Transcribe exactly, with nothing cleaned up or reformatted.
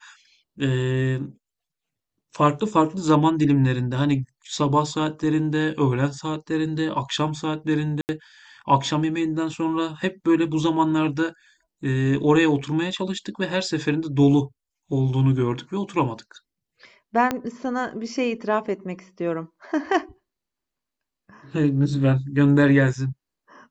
Ee, Farklı farklı zaman dilimlerinde, hani sabah saatlerinde, öğlen saatlerinde, akşam saatlerinde, akşam yemeğinden sonra hep böyle bu zamanlarda e, oraya oturmaya çalıştık ve her seferinde dolu olduğunu gördük ve oturamadık. Ben sana bir şey itiraf etmek istiyorum. Lütfen gönder gelsin.